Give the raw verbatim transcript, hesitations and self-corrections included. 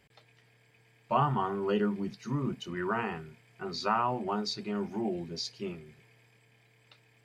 Bahman later withdrew to Iran, and Zal once again ruled as king.